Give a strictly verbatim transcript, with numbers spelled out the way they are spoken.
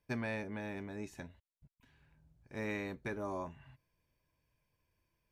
me, me, me dicen. Eh, pero